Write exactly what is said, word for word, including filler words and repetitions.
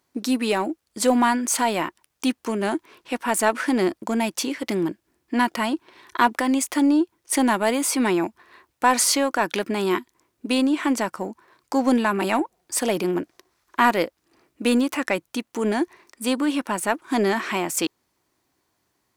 गिबियाव ज'मान शाहया तिपुनो हेफाजाब होनो गनायथि होदोंमोन, नाथाय आफगानिस्ताननि सोनाबारि सीमायाव पारश्य गाग्लोबनाया बेनि हानजाखौ गुबुन लामायाव सोलायदोंमोन, आरो बेनि थाखाय तिपुनो जेबो हेफाजाब होनो हायासै।